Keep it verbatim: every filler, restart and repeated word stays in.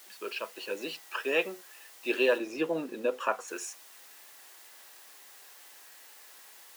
wirtschaftlicher Sicht prägen die Realisierungen in der Praxis.